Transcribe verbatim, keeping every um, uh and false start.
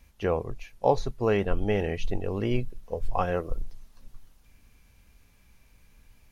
George also played and managed in the League of Ireland.